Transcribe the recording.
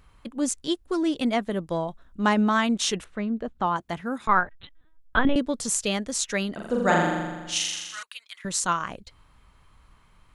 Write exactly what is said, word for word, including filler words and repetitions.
It was equally inevitable my mind should frame the thought that her heart, unable to stand the strain of the running, should be broken in her side.